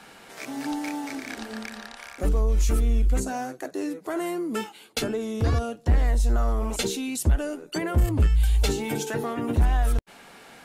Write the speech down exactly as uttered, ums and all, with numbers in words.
Rainbow tree, plus I got this brown in me. Curly yellow dancing on me, so she smell the green on me. And she straight from Cali.